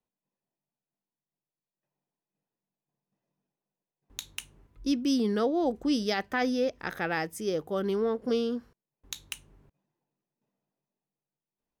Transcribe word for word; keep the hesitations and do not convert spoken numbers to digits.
ibi ìnáwó òkú ìyá Táyé àkàrà àti ẹ̀kọ ni wọ́n pín